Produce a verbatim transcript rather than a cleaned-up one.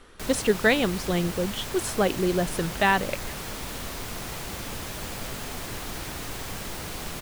Mister Graham's language was slightly less emphatic.